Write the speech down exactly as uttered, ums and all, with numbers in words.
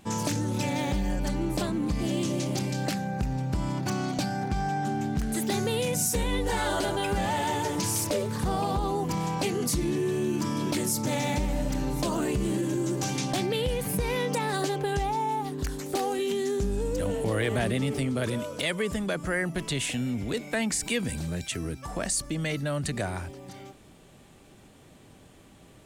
About anything but in everything by prayer and petition with thanksgiving let your requests be made known to God.